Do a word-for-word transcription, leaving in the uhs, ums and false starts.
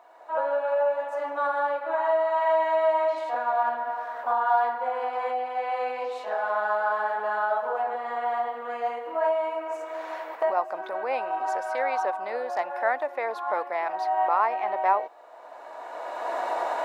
Birds in migration, a nation of women with wings. Welcome to Wings, a series of news and current affairs programs by and about